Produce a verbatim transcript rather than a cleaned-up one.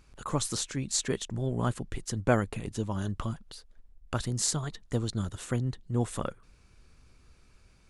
Across the street stretched more rifle pits and barricades of iron pipes, but in sight there was neither friend nor foe.